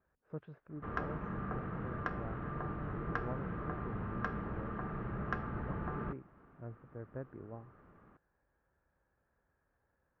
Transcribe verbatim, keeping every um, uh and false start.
such as through as would their bed be lost.